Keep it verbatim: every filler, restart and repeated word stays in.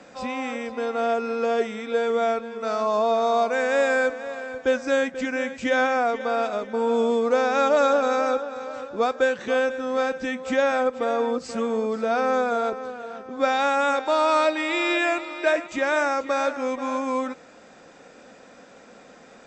من الليل والنهار بذكرك مأمورا وبخدمتك موصولا ومالي عندك مقبول.